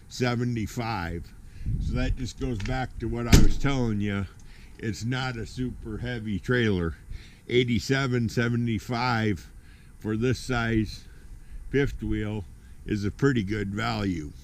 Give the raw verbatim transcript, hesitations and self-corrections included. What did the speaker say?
seventy-five. So that just goes back to what I was telling you. It's not a super heavy trailer. eighty-seven seventy-five for this size fifth wheel is a pretty good value.